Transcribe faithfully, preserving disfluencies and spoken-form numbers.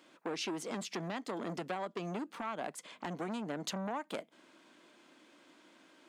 where she was instrumental in developing new products and bringing them to market.